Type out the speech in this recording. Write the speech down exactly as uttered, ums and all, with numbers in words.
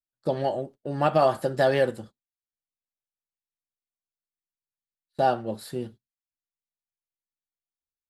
como un, un mapa bastante abierto. Sandbox, sí.